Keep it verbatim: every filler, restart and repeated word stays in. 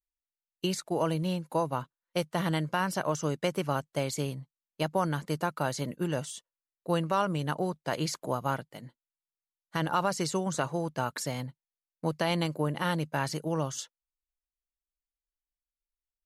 Isku oli niin kova, että hänen päänsä osui petivaatteisiin ja ponnahti takaisin ylös, kuin valmiina uutta iskua varten. Hän avasi suunsa huutaakseen, mutta ennen kuin ääni pääsi ulos,